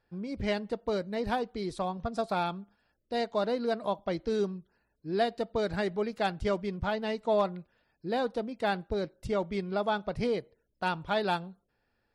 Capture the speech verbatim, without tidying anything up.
มีแผนจะเปิดในท้ายปีสองพันยี่สิบสามแต่ก็ได้เลื่อนออกไปตืมและจะเปิดให้บริการเที่ยวบินภายในก่อนแล้วจะมีการเปิดเที่ยวบินระหว่างประเทศตามภายหลัง